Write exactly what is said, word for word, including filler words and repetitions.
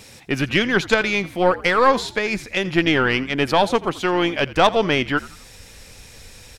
is a junior studying for aerospace engineering and is also pursuing a double major